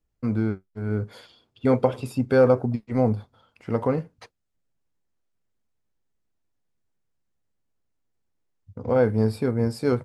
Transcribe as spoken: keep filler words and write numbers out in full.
de, euh, qui ont participé à la Coupe du Monde. Tu la connais? Ouais, bien sûr, bien sûr.